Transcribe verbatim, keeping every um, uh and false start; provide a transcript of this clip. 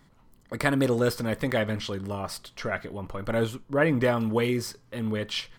I kind of made a list, and I think I eventually lost track at one point, but I was writing down ways in which